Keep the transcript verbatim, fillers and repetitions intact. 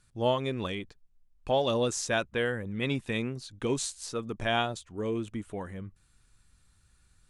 Long and late, Paul Ellis sat there, and many things, ghosts of the past, rose before him.